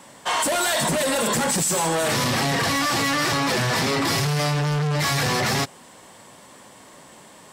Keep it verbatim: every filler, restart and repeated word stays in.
So I'd like to play another country song, right?